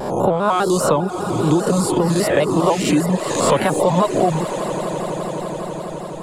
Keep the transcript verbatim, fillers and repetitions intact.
com a adoção do transtorno do espectro do autismo, só que a forma como